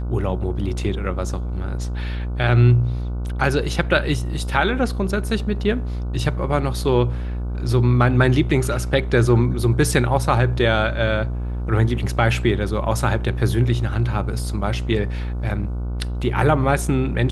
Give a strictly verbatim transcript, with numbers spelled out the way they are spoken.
Urlaub, Mobilität oder was auch immer ist. Ähm, also ich habe da, ich, ich teile das grundsätzlich mit dir. Ich habe aber noch so, so mein, mein Lieblingsaspekt, der so, so ein bisschen außerhalb der, äh, oder mein Lieblingsbeispiel, der so außerhalb der persönlichen Handhabe ist, zum Beispiel, ähm, die allermeisten Menschen